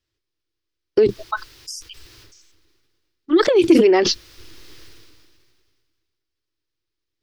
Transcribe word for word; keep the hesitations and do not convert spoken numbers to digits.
Uy, ¿cómo te viste el final?